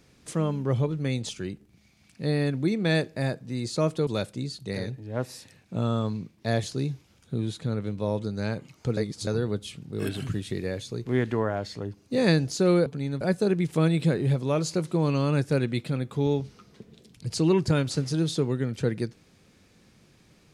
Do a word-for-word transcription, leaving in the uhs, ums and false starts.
from Rehoboth Main Street, and we met at the Soft Dope Lefties, Dan. Yes. Um, Ashley, who's kind of involved in that, put it together, which we always appreciate Ashley. We adore Ashley. Yeah, and so I thought it'd be fun. You have a lot of stuff going on. I thought it'd be kind of cool. It's a little time sensitive, so we're going to try to get